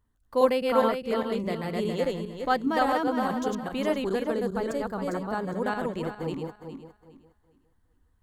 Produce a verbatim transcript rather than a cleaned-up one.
கோடை காலத்தில் இந்த நதிநீரை பத்மராகம் மற்றும் பிற புதர்களின் பச்சை கம்பளத்தால் மூடப்பட்டிருக்கும்.